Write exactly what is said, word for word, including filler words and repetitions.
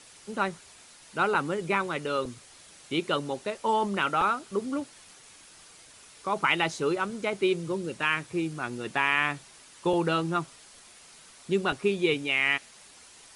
Đúng thôi. Đó là mới ra ngoài đường. Chỉ cần một cái ôm nào đó đúng lúc. Có phải là sưởi ấm trái tim của người ta khi mà người ta cô đơn không? Nhưng mà khi về nhà